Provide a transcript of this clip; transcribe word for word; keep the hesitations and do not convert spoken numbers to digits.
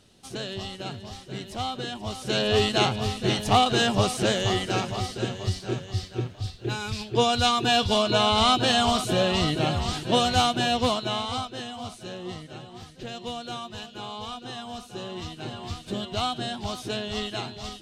کتاب حسین کتاب حسین غلام غلام حسین غلام غلام حسین که غلام نام حسین تو دام حسین